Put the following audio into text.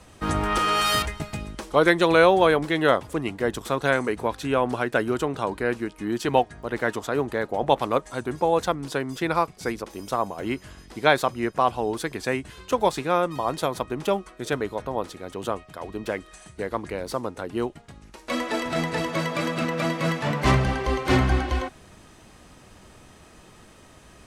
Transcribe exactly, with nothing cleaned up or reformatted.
各位聽眾你好，我係伍敬陽，歡迎繼續收聽美國之音喺第二個鐘頭嘅粵語節目。我哋繼續使用嘅廣播頻率係短波七五四五千赫四十點三米。而家係十二月八號星期四，中國時間晚上十點鐘，亦即係美國東岸時間早上九點正。亦係今日嘅新聞提要。